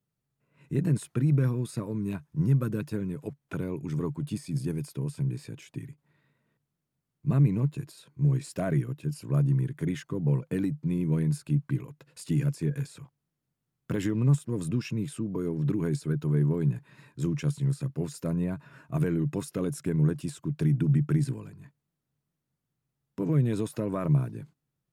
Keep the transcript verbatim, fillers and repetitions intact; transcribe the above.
Jeden z príbehov sa o mňa nebadateľne obtrel už v roku devätnásťstoosemdesiatštyri. Mamin otec, môj starý otec Vladimír Kryško, bol elitný vojenský pilot, stíhacie es o. Prežil množstvo vzdušných súbojov v druhej svetovej vojne, zúčastnil sa povstania a velil povstaleckému letisku Tri Duby pri Zvolene. Po vojne zostal v armáde.